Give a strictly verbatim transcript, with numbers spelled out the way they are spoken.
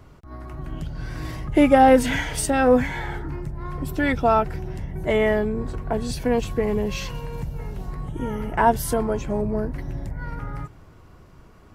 Hey guys, so it's three o'clock and I just finished Spanish. Yeah, I have so much homework.